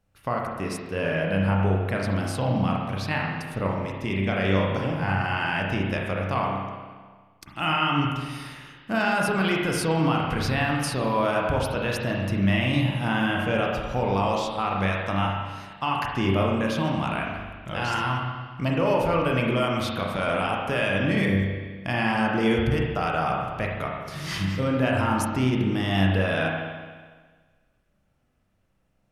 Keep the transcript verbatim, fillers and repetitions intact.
faktiskt den här boken som en sommarpresent från mitt tidigare jobb, ett I T-företag. Um, uh, som en liten sommarpresent så uh, postades den till mig uh, för att hålla oss arbetarna aktiva under sommaren. Uh, men då föll den i glömska för att uh, nu uh, blir upphittad av Pekka under hans tid med uh,